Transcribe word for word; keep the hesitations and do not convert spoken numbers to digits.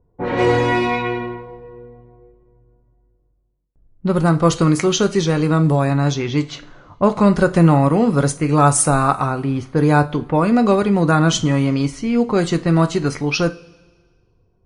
Dobar dan poštovani slušalci, želi vam Bojana Žižić. O kontratenoru, vrsti glasa, ali i istorijatu pojma govorimo u današnjoj emisiji u kojoj ćete moći da slušate